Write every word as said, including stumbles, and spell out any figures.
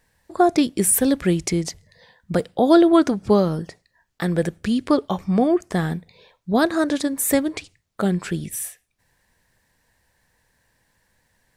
Ugadi is celebrated by all over the world and by the people of more than one hundred seventy countries.